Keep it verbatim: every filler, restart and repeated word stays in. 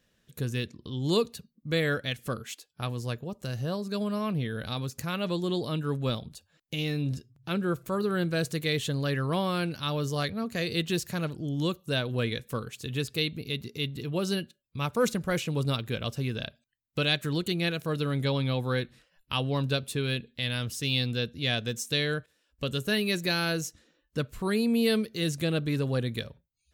because it looked bare at first. I was like, what the hell's going on here? I was kind of a little underwhelmed. And under further investigation later on, I was like, okay, it just kind of looked that way at first. It just gave me, it, it, it wasn't, my first impression was not good, I'll tell you that. But after looking at it further and going over it, I warmed up to it, and I'm seeing that, yeah, that's there. But the thing is, guys, the premium is going to be the way to go.